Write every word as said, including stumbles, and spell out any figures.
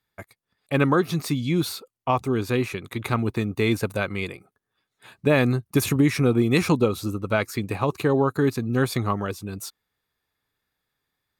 An emergency use authorization could come within days of that meeting. Then, distribution of the initial doses of the vaccine to healthcare workers and nursing home residents